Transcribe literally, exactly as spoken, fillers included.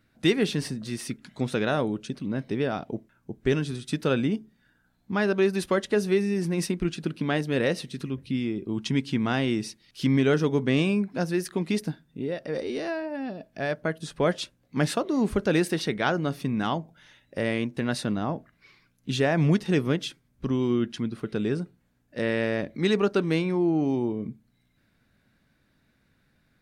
teve a chance de se consagrar o título, né? Teve a, o, o pênalti do título ali, mas a beleza do esporte é que às vezes nem sempre o título que mais merece, o título que o time que mais, que melhor jogou bem, às vezes conquista. E é, é, é, é parte do esporte. Mas só do Fortaleza ter chegado na final é, internacional já é muito relevante pro time do Fortaleza. É, me lembrou também o...